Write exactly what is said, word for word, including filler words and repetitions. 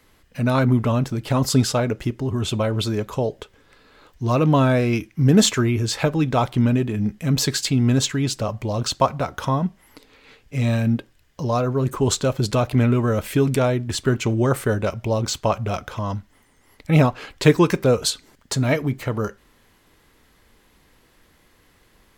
And now I moved on to the counseling side of people who are survivors of the occult. A lot of my ministry is heavily documented in m sixteen ministries dot blogspot dot com. And a lot of really cool stuff is documented over a field guide to spiritual warfare dot blogspot dot com. Anyhow, take a look at those. Tonight we cover